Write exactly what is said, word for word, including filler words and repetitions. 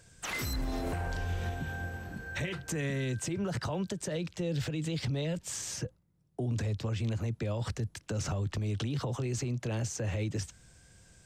Hat äh, ziemlich Kante gezeigt, der Friedrich Merz, und hat wahrscheinlich nicht beachtet, dass halt wir gleich auch ein bisschen Interesse haben, dass